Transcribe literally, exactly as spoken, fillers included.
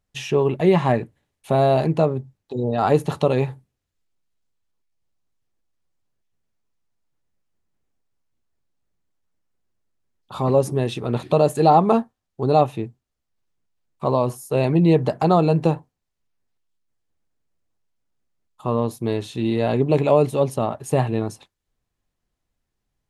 الشغل، اي حاجه. فانت بت... عايز تختار ايه؟ خلاص ماشي، يبقى نختار اسئله عامه ونلعب فيها. خلاص، آه، مين يبدا، انا ولا انت؟ خلاص ماشي، اجيب لك الاول سؤال سع- سهل مثلا.